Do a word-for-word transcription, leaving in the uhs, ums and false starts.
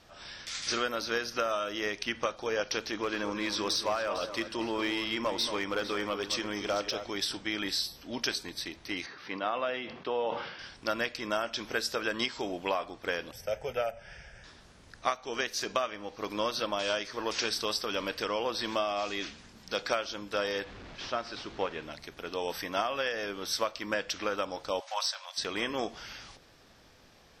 Crvena zvezda je ekipa koja četiri godine u nizu osvajala titulu i ima u svojim redovima većinu igrača koji su bili učesnici tih finala i to na neki način predstavlja njihovu blagu prednost. Tako da, ako već se bavimo prognozama, ja ih vrlo često ostavljam meteorolozima, ali da kažem da je šanse su podjednake pred ovo finale. Svaki meč gledamo kao posebnu celinu.